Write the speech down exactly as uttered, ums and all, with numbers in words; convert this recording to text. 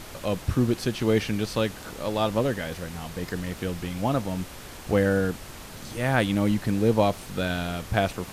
a prove-it situation, just like a lot of other guys right now, Baker Mayfield being one of them, where, yeah, you know, you can live off the past